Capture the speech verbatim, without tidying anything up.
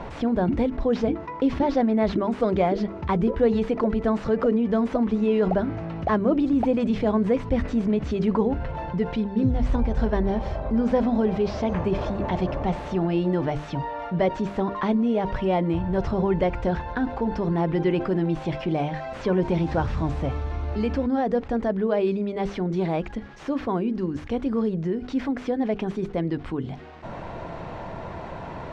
d'un tel projet, Eiffage Aménagement s'engage à déployer ses compétences reconnues d'ensemblier urbain, à mobiliser les différentes expertises métiers du groupe. Depuis mille neuf cent quatre-vingt-neuf, nous avons relevé chaque défi avec passion et innovation, bâtissant année après année notre rôle d'acteur incontournable de l'économie circulaire sur le territoire français. Les tournois adoptent un tableau à élimination directe, sauf en U douze catégorie deux qui fonctionne avec un système de poules.